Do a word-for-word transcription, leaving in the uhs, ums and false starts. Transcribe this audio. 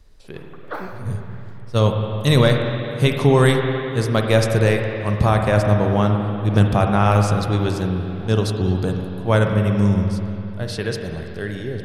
So anyway, hey Corey is my guest today on podcast number one. We've been partners since we was in middle school, been quite a many moons. That shit, it's been like thirty years.